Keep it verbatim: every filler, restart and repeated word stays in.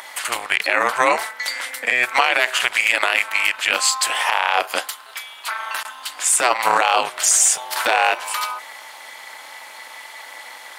through the aerodrome. It might actually be an idea just to have some routes that